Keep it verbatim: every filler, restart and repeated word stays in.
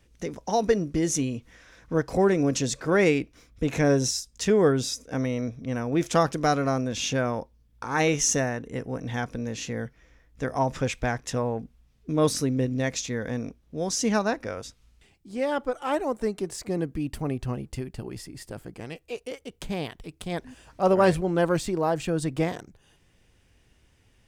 they've all been busy recording, which is great because tours, I mean, you know, we've talked about it on this show. I said it wouldn't happen this year. They're all pushed back till mostly mid next year, and we'll see how that goes. Yeah, but I don't think it's going to be twenty twenty-two till we see stuff again. It it, it can't. It can't. Otherwise, right. We'll never see live shows again.